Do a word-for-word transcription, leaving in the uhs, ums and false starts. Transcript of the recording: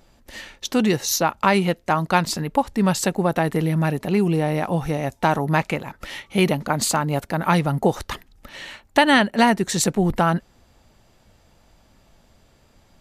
Studiossa aihetta on kanssani pohtimassa kuvataiteilija Marita Liulia ja ohjaaja Taru Mäkelä. Heidän kanssaan jatkan aivan kohta. Tänään lähetyksessä puhutaan